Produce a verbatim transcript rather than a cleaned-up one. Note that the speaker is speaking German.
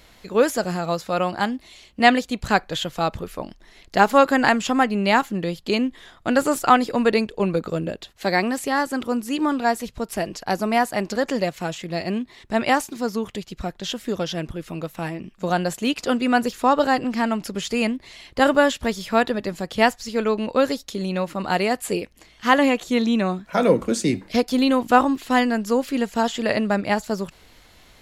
die größere Herausforderung an, nämlich die praktische Fahrprüfung. Davor können einem schon mal die Nerven durchgehen und das ist auch nicht unbedingt unbegründet. Vergangenes Jahr sind rund siebenunddreißig Prozent, also mehr als ein Drittel der FahrschülerInnen, beim ersten Versuch durch die praktische Führerscheinprüfung gefallen. Woran das liegt und wie man sich vorbereiten kann, um zu bestehen, darüber spreche ich heute mit dem Verkehrspsychologen Ulrich Chiellino vom A D A C. Hallo Herr Chiellino. Hallo, grüß Sie. Herr Chiellino, warum fallen denn so viele FahrschülerInnen beim Erstversuch?